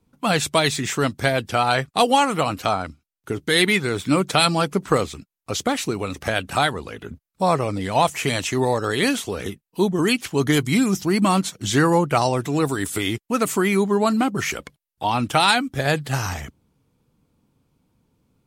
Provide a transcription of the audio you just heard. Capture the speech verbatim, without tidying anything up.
My spicy shrimp pad thai, I want it on time. Because, baby, there's no time like the present, especially when it's pad thai related. But on the off chance your order is late, Uber Eats will give you three months, zero dollar delivery fee with a free Uber One membership. On time, pad thai.